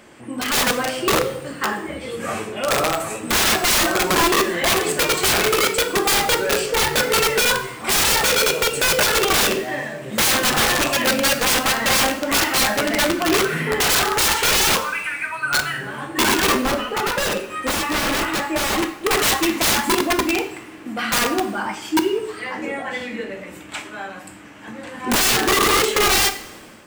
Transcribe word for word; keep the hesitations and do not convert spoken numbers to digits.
ভালোবাসি ভালোবাসি